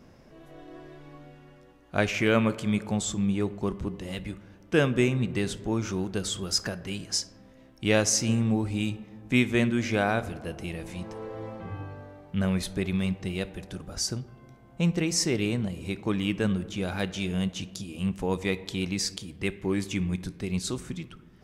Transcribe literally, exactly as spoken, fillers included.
A chama que me consumia o corpo débil também me despojou das suas cadeias, e assim morri, vivendo já a verdadeira vida. Não experimentei a perturbação. Entrei serena e recolhida no dia radiante que envolve aqueles que, depois de muito terem sofrido,